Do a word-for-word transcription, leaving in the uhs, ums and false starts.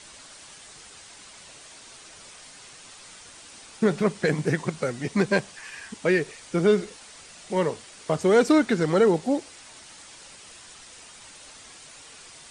Otro pendejo también. Oye, entonces, bueno, pasó eso de que se muere Goku.